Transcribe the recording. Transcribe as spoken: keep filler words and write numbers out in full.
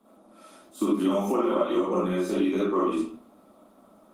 Su triunfo le valió ponerse líder provista.